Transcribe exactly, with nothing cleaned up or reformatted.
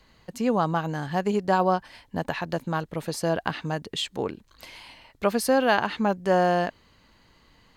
ومعنا هذه الدعوة نتحدث مع البروفيسور أحمد شبول. بروفيسور أحمد،